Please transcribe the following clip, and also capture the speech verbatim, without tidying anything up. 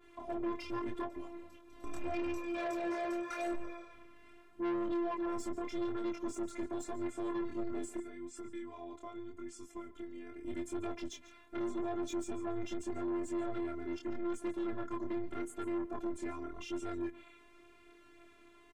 Połączony toplam. Sjedinjeničko srpski poslovni forum investira u Srbiju, a u otvaranju prisustvuje premijer Ivica Dačić. Razgovarat će sa zvaničnicima u Azijani i američkim investitorima kako bi im predstavio potencijale naše zemlje.